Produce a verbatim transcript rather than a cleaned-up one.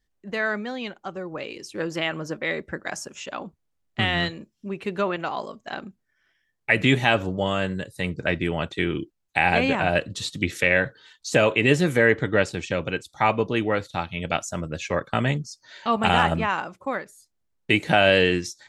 there are a million other ways Roseanne was a very progressive show. Mm-hmm. And we could go into all of them. I do have one thing that I do want to add, yeah, yeah. Uh, just to be fair. So it is a very progressive show, but it's probably worth talking about some of the shortcomings. Oh my God. Um, yeah, of course. Because